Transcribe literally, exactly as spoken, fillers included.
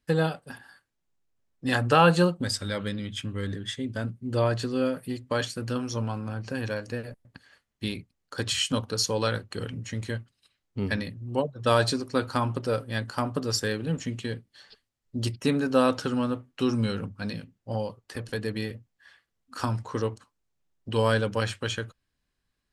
Mesela yani dağcılık mesela benim için böyle bir şey. Ben dağcılığa ilk başladığım zamanlarda herhalde bir kaçış noktası olarak gördüm. Çünkü Hı hı. hani bu arada dağcılıkla kampı da yani kampı da sayabilirim. Çünkü gittiğimde dağa tırmanıp durmuyorum. Hani o tepede bir kamp kurup doğayla baş başa